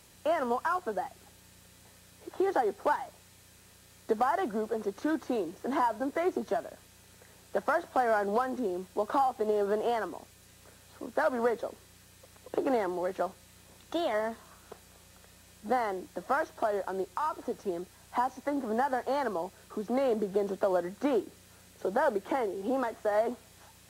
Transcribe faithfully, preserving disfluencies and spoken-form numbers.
Animal alphabet. Here's how you play. Divide a group into two teams and have them face each other. The first player on one team will call out the name of an animal. So that'll be Rachel. Pick an animal, Rachel. Deer. Then, the first player on the opposite team has to think of another animal whose name begins with the letter D. So that'll be Kenny. He might say...